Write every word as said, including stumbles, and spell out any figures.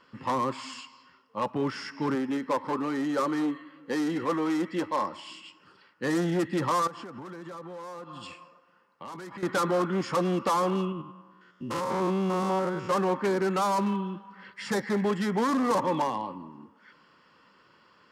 ভাস আপোষ করিনি কখনোই আমি, এই হলো ইতিহাস। এই ইতিহাস ভুলে যাব আজ, আমি কি তেমন সন্তান? জনকের নাম শেখ মুজিবুর রহমান।